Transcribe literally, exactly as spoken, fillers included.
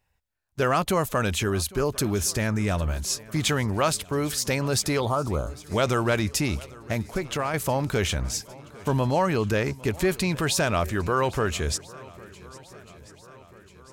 Their outdoor furniture is built to withstand the elements, featuring rust-proof stainless steel hardware, weather-ready teak, and quick-dry foam cushions. For Memorial Day, get fifteen percent off your Burrow purchase